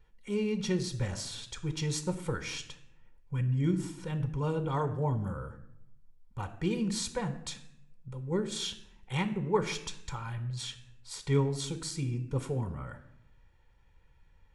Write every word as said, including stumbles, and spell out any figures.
Age is best, which is the first, when youth and blood are warmer, but being spent, the worse and worst times still succeed the former.